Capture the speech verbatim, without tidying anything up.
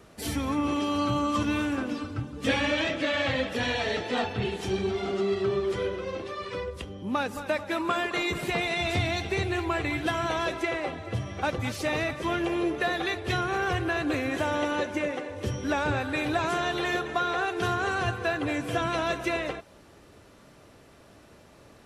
मस्तक मणि से दिन मणि लाजे, अतिशय कुंडल कानन राजे, लाल लाल बाना तन साजे।